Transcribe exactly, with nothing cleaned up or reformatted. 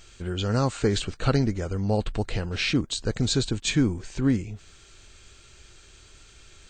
Editors are now faced with cutting together multiple camera shoots that consist of two, three,